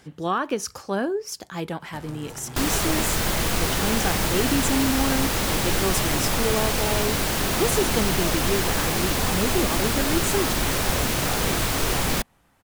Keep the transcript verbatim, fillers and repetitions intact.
Blog is closed. I don't have any excuses. The twins aren't babies anymore. The big girls are in school all day. This is going to be the year that I read. Maybe I'll even read some